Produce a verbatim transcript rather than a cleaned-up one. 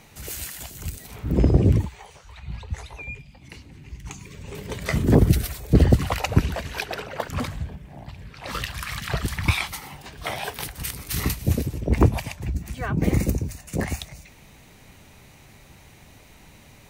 Drop it.